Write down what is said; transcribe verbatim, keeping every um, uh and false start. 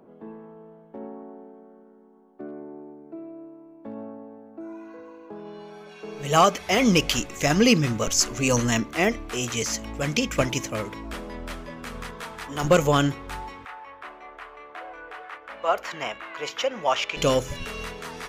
Milad and Nikki family members, real name and ages twenty twenty-three. Number one. Birth name Christian Washkitov.